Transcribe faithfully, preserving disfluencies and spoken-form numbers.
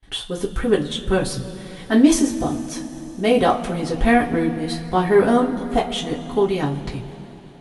was a privileged person, and Missus Bunce made up for his apparent rudeness by her own affectionate cordiality.